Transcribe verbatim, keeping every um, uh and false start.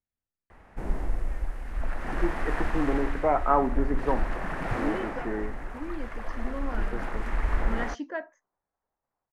Est-ce que tu me donnes, je sais pas, un ou deux exemples? Oui, oui, effectivement, euh, la chicotte.